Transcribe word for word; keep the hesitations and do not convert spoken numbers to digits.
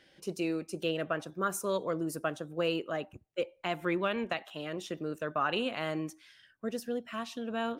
to do to gain a bunch of muscle or lose a bunch of weight. Like it, everyone that can should move their body. And we're just really passionate about